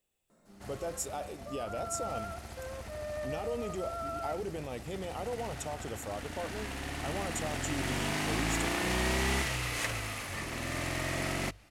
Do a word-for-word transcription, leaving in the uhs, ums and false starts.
But that's, I, yeah, that's, um, not only do I, I would have been like, hey man, I don't want to talk to the fraud department, I want to talk to the police department.